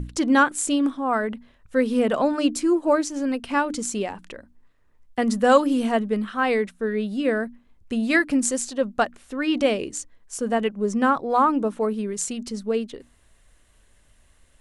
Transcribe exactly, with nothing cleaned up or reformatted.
It did not seem hard, for he had only two horses and a cow to see after. And though he had been hired for a year, the year consisted of but three days, so that it was not long before he received his wages.